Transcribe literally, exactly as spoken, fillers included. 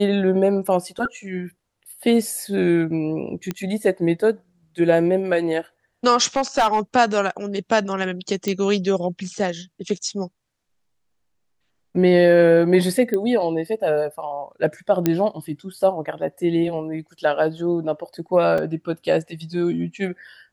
le même enfin, si toi tu fais ce tu utilises cette méthode de la même manière. Non, je pense que ça rentre pas dans la... On n'est pas dans la même catégorie de remplissage, effectivement. Mais, euh, mais je sais que oui, en effet, enfin, la plupart des gens, on fait tout ça, on regarde la télé, on écoute la radio, n'importe quoi, des podcasts, des vidéos YouTube.